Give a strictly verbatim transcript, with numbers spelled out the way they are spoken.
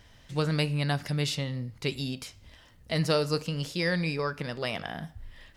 Wasn't making enough commission to eat. And so I was looking here in New York and Atlanta.